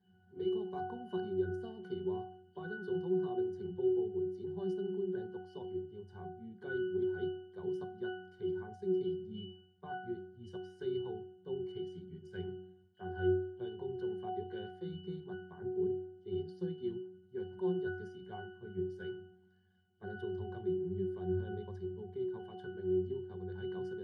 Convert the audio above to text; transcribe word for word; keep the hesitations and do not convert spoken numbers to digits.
美國白宮發言人沙奇話，拜登總統下令情報部門展開新冠病毒溯源調查，預計會喺九十日期限星期二八月二十四號到期時完成。但係向公眾發表嘅非機密版本仍然需要若干日嘅時間去完成。拜登總統今年五月份向美國情報機構發出命令，要求佢哋喺九十日